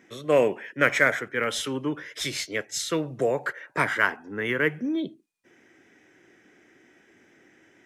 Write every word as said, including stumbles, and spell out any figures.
Знов на чашу пересуду тиснется в бок пожадные родни.